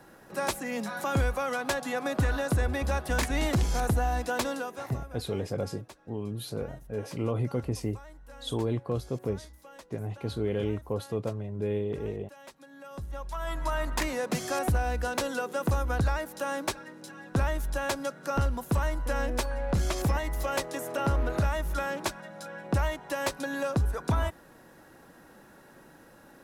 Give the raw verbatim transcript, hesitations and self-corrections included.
Pues suele ser así. O sea, es lógico que si sube el costo, pues tienes que subir el costo también de... Eh, Lifetime, you call me fine time. Fight, fight, this time my lifeline. Tight, tight, me love your mind.